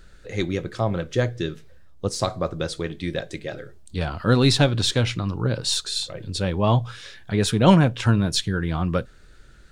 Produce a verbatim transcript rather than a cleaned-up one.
hey, we have a common objective. Let's talk about the best way to do that together. Yeah, or at least have a discussion on the risks right. and say, well, I guess we don't have to turn that security on, but